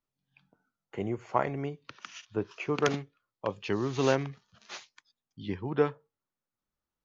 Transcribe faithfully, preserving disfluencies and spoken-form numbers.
Can you find me The Children of Jerusalem, Yehuda?